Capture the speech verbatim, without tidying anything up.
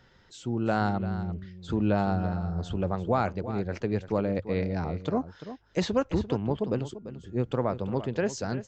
sulla, sulla, sull'avanguardia, quindi realtà virtuale e altro, e soprattutto molto bello, io ho trovato molto interessante